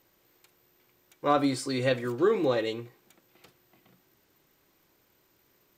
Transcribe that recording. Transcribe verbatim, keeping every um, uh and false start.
Obviously, you have your room lighting.